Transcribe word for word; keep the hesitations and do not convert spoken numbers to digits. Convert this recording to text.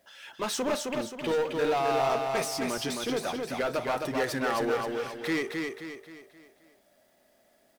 ma soprattutto, soprattutto della, della pessima gestione tattica da parte di Eisenhower, che, che, che